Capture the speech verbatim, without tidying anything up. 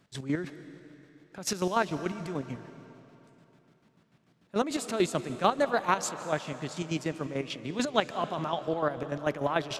It's weird. God says, Elijah, what are you doing here? And let me just tell you something. God never asked the question because he needs information. He wasn't like up on Mount Horeb and then like Elijah's